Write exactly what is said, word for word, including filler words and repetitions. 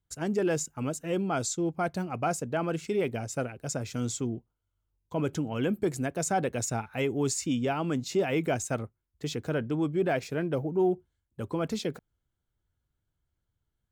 Angeles a matsayin masu fatan a ba su damar shirya gasar a ƙasashensu. Kwamitin Olympics na ƙasa da ƙasa I O C ya amince a yi gasar ta shekarar dubu biyu da ashirin da huɗu da kuma ta shekarar